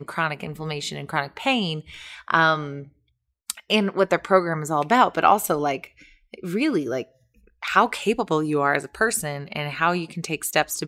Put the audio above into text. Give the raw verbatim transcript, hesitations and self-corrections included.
chronic inflammation and chronic pain, um, and what their program is all about, but also like really like how capable you are as a person and how you can take steps to